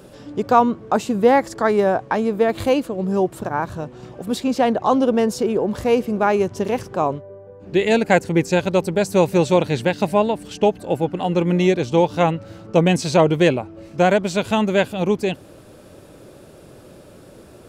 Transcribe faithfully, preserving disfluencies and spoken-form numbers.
Je kan, als je werkt, kan je aan je werkgever om hulp vragen. Of misschien zijn er andere mensen in je omgeving waar je terecht kan. De eerlijkheid gebiedt zeggen dat er best wel veel zorg is weggevallen of gestopt of op een andere manier is doorgegaan dan mensen zouden willen. Daar hebben ze gaandeweg een route in